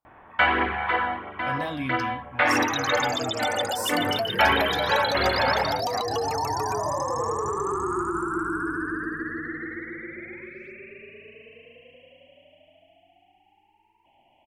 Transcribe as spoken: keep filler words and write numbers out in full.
An L E D was indicating the proximity detector.